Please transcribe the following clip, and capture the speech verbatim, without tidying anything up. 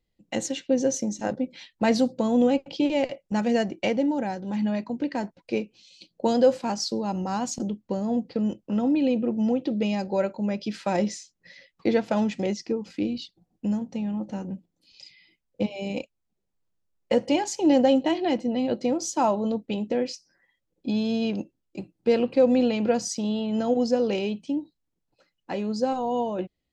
Essas coisas assim, sabe? Mas o pão não é que é, na verdade, é demorado, mas não é complicado, porque quando eu faço a massa do pão, que eu n- não me lembro muito bem agora como é que faz, porque já faz uns meses que eu fiz, não tenho anotado. É, eu tenho assim, né, da internet, né? Eu tenho salvo no Pinterest e, e pelo que eu me lembro assim, não usa leite, aí usa óleo.